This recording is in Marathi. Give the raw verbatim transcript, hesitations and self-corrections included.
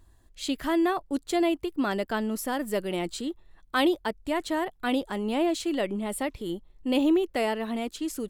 शीखांना उच्च नैतिक मानकांनुसार जगण्याची आणि अत्याचार आणि अन्यायाशी लढण्यासाठी नेहमी तयार राहण्याची